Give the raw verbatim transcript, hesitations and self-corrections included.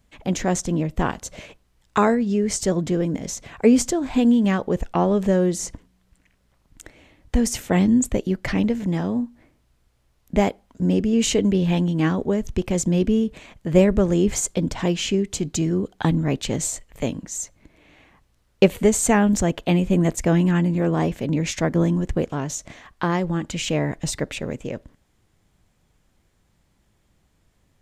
and trusting your thoughts. Are you still doing this? Are you still hanging out with all of those, those friends that you kind of know that maybe you shouldn't be hanging out with because maybe their beliefs entice you to do unrighteous things? If this sounds like anything that's going on in your life and you're struggling with weight loss, I want to share a scripture with you.